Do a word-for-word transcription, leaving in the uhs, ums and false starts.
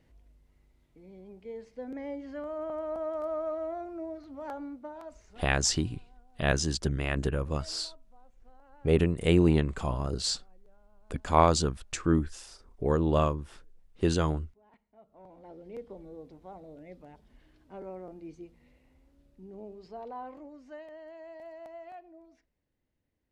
Has he, as is demanded of us, made an alien cause, the cause of truth or love, his own?